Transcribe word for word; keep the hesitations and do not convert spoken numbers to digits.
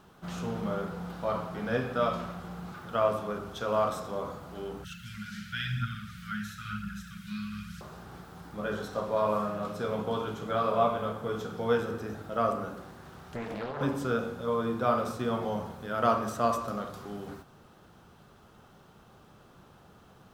šume, park Pineta, razvoj pčelarstva u školi Pejna, a i sadnje stabala, mreže stabala na cijelom području grada Labina koji će povezati razne ulice. Evo i danas imamo jedan radni sastanak u